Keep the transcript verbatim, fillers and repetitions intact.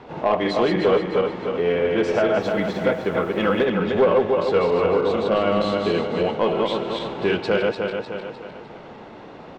obviously, but uh, this has to be detective of internet as well, so uh, sometimes it won't others to detect.